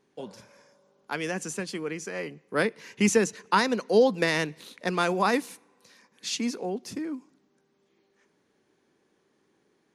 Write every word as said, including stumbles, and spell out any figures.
old. I mean, that's essentially what he's saying, right? He says, I'm an old man, and my wife, she's old too.